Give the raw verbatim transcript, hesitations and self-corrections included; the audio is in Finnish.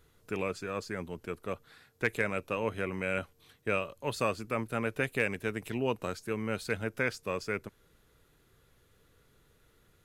ammattilaisia asiantuntijoita, jotka tekee näitä ohjelmia ja, ja osaa sitä, mitä ne tekee, niin tietenkin luontaisesti on myös se, että ne testaa se, että